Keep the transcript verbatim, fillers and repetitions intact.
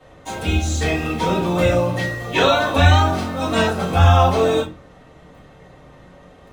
Peace and goodwill, you're welcome as the flower.